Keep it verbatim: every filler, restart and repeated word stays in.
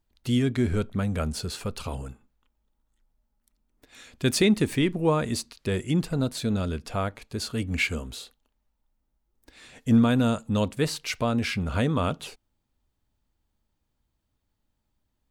Dir gehört mein ganzes Vertrauen. Der zehnte Februar ist der internationale Tag des Regenschirms. In meiner nordwestspanischen Heimat